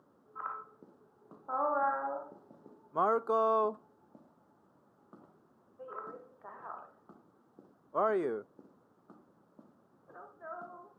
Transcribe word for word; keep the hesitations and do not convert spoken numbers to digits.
Hello. Marco. Wait, where's Scout? Where are you? I don't know.